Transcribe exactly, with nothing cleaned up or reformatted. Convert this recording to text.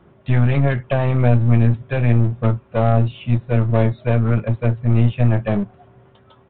During her time as minister in Baghdad, she survived several assassination attempts.